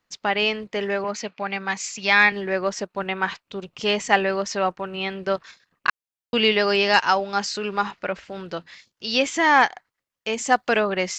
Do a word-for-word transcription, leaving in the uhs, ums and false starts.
transparente, luego se pone más cian, luego se pone más turquesa, luego se va poniendo azul y luego llega a un azul más profundo. Y esa, esa progresión